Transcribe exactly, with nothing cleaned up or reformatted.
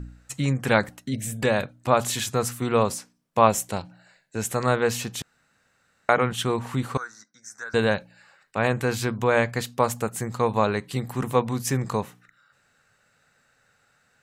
Intrakt X D. Patrzysz na swój los. Pasta. Zastanawiasz się, czy Karol, czy o chuj chodzi. X D D. Pamiętasz, że była jakaś pasta cynkowa, ale kim kurwa był Cynkow?